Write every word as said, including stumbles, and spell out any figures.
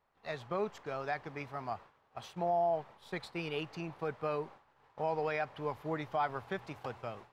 As boats go, that could be from a, a small sixteen, eighteen foot boat all the way up to a forty-five or fifty foot boat.